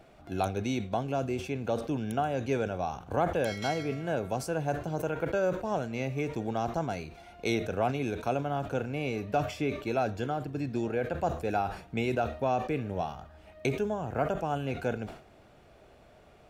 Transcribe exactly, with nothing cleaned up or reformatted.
ළඟදී බංග්ලාදේශයෙන් ගත්තු ණය ගෙවනවා. රට ණය වෙන්න වසර හැත්තහතරකට පාලනය හේතු වුණා තමයි. ඒත් රනිල් කළමනාකරණයේ දක්ෂයෙක් කියලා ජනාධිපති ධූරයට පත් වෙලා මේ දක්වා පෙන්නවා. එතුමා රට පාලනය කරන